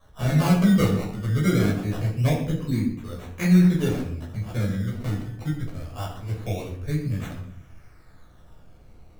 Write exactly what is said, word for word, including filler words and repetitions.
An Ivan Bullock of the Middle Ages has not bequeathed to us any traditions concerning the cult of Jupiter after the fall of paganism.